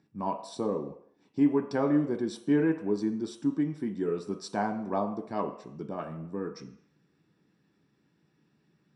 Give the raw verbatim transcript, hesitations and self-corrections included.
Not so. He would tell you that his spirit was in the stooping figures that stand round the couch of the dying Virgin.